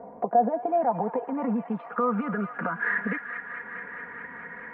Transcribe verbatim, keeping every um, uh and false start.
Показатели работы энергетического ведомства.